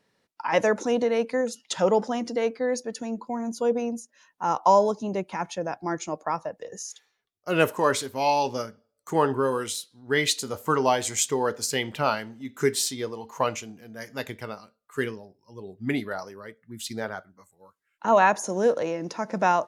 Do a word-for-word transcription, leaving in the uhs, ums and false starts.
either planted acres, total planted acres between corn and soybeans, uh, all looking to capture that marginal profit boost. And of course, if all the corn growers race to the fertilizer store at the same time, you could see a little crunch, and, and that, that could kind of create a little, a little mini rally, right? We've seen that happen before. Oh, absolutely. And talk about